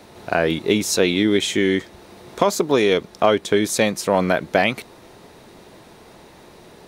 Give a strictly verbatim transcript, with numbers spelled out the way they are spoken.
a E C U issue, possibly a O two sensor on that bank.